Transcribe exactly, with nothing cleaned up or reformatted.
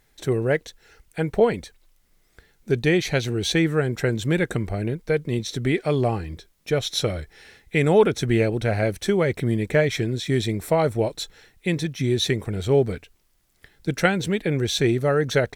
to erect and point. The dish has a receiver and transmitter component that needs to be aligned, just so, in order to be able to have two-way communications using five watts into geosynchronous orbit. The transmit and receive are exactly